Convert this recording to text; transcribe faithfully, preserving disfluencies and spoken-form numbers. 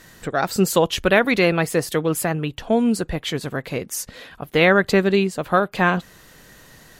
photographs and such, but every day my sister will send me tons of pictures of her kids, of their activities, of her cat.